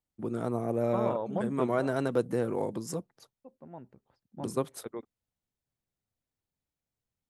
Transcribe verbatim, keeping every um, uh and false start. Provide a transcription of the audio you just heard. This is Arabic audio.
بناء على اه مهمة منطق معينة بقى. أنا بديها له. اه بالظبط. بالظبط منطق. منطق بالظبط. حلو.